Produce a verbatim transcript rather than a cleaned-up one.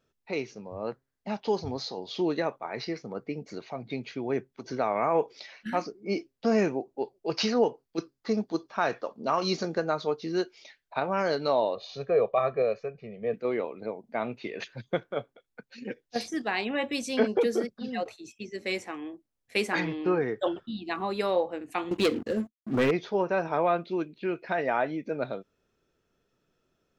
配什么，要做什么手术，要把一些什么钉子放进去，我也不知道。然后他是一对我我我其实我不听不太懂。然后医生跟他说，其实台湾人哦，十个有八个身体里面都有那种钢铁的。是吧？因为毕竟就是医疗体系是非常非常容易，然后又很方便的。没错，在台湾住就看牙医真的很。